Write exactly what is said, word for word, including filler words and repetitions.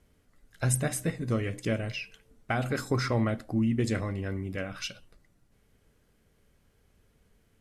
از دست هدایتگرش برق خوشامدگویی به جهانیان میدرخشد.